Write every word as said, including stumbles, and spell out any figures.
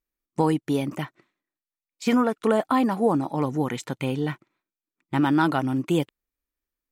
Voi pientä. Sinulle tulee aina huono olo vuoristoteillä. Nämä Naganon tiet